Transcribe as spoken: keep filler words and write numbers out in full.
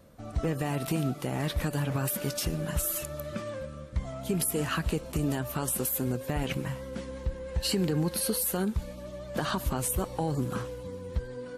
ve verdiğin değer kadar vazgeçilmez. Kimseye hak ettiğinden fazlasını verme. Şimdi mutsuzsan daha fazla olma.